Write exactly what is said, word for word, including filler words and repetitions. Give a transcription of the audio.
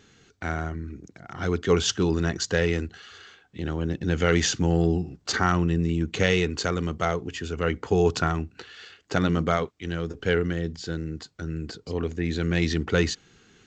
Um, I would go to school the next day, and you know, in a, in a very small town in the U K, and tell them about, which is a very poor town, tell them about, you know, the pyramids and and all of these amazing places.